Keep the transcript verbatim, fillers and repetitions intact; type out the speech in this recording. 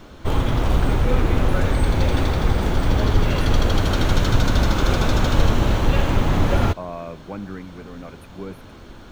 Uh, wondering whether or not it's worth